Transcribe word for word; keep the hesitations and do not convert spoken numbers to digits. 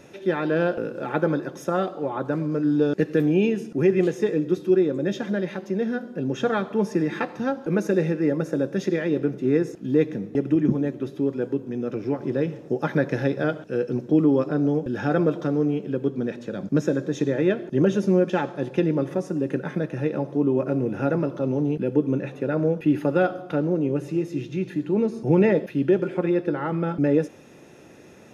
نحكي على عدم الإقصاء وعدم التمييز، وهذه مسائل دستورية ماناش احنا اللي حطيناها، المشرع التونسي اللي حطها. المسألة هذه مسألة تشريعية بامتياز، لكن يبدو لي هناك دستور لابد من الرجوع إليه، وإحنا كهيئة نقولوا أنه الهرم القانوني لابد من احترامه. مسألة تشريعية لمجلس النواب الشعب الكلمة الفصل، لكن احنا كهيئة نقولوا أنه الهرم القانوني لابد من احترامه في فضاء قانوني وسياسي جديد في تونس. هناك في باب الحريات العامة ما يس